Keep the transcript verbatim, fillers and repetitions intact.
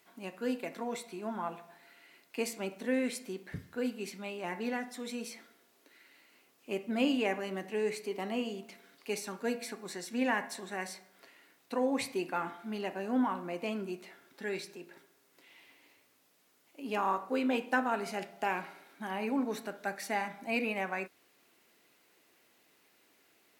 ja kõige troosti Jumal, kes meid trööstib kõigis meie viletsusis, et meie võime trööstida neid, kes on kõiksuguses viletsuses, troostiga, millega Jumal meid endid trööstib. Ja kui meid tavaliselt julgustatakse erinevaid